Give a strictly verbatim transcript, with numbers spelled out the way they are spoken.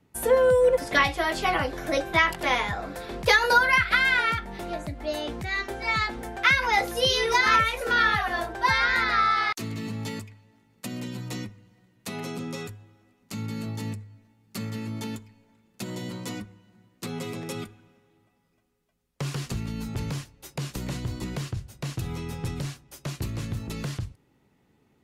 soon. Subscribe to our channel and click that bell. Download our app. Give us a big thumbs up. And we'll see you guys tomorrow.